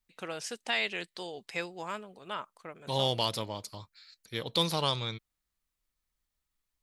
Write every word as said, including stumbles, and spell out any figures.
그런 스타일을 또 배우고 하는구나. 어, 그러면서. 맞아, 맞아. 되게 어떤 사람은